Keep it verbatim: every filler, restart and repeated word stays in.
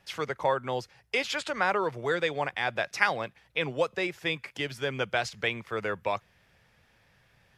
for the Cardinals. It's just a matter of where they want to add that talent and what they think gives them the best bang for their buck.